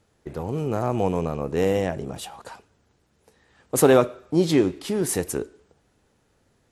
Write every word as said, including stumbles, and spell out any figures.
どんなものなのでありましょうか。それはにじゅうきゅう節